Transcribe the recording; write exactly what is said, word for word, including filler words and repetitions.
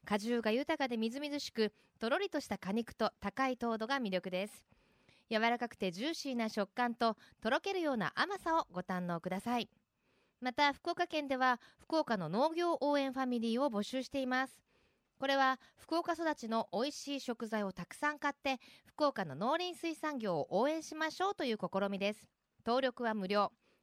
果汁が豊かでみずみずしく、とろりとした果肉と高い糖度が魅力です。柔らかくてジューシーな食感ととろけるような甘さをご堪能ください。また福岡県では福岡の農業応援ファミリーを募集しています。これは福岡育ちの美味しい食材をたくさん買って福岡の農林水産業を応援しましょうという試みです。登録は無料。